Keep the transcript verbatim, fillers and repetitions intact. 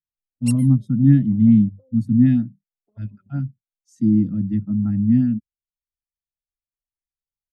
Oh, maksudnya ini, maksudnya, eee, apa, si ojek online-nya